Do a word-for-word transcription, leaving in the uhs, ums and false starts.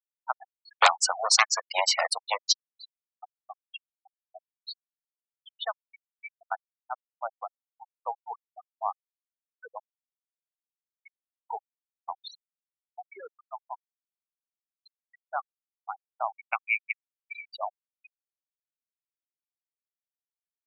两层或三层叠起来中间挤。像它外观都做一样的话，这种够好使。那第二种状况，让买到上面比较。